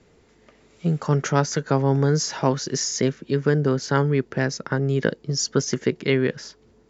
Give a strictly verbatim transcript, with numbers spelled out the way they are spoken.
in contrast the Government's house is safe even though some repairs are needed in specific areas